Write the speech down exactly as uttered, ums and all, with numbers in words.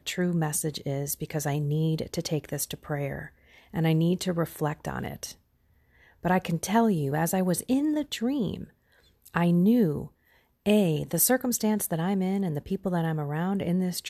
true message is, because I need to take this to prayer and I need to reflect on it. But I can tell you, as I was in the dream, I knew, A, the circumstance that I'm in and the people that I'm around in this